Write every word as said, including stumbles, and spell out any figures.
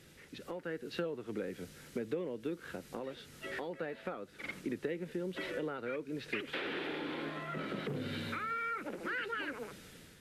is altijd hetzelfde gebleven. Met Donald Duck gaat alles altijd fout. In de tekenfilms en later ook in de strips.